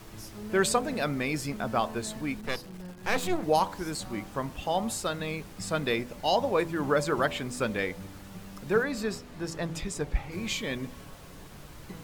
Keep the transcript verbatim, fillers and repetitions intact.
There's something amazing about this week that as you walk through this week from Palm Sunday, Sunday all the way through Resurrection Sunday, there is this, this anticipation